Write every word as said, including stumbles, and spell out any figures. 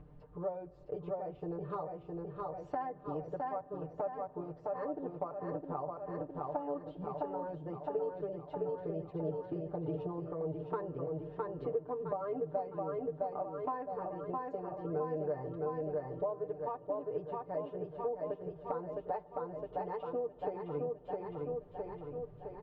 roads, education and health. Sadly, the Department of Public Works and the Department of Health failed to utilise the twenty twenty-two twenty twenty-three conditional grant funding to the combined value of five hundred seventy million rand, while the Department of Education forfeited funds back to National Treasury.